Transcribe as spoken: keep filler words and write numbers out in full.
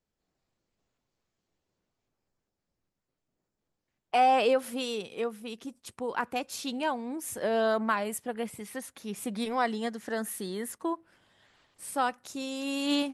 É, eu vi, eu vi que, tipo, até tinha uns ah, mais progressistas que seguiam a linha do Francisco, só que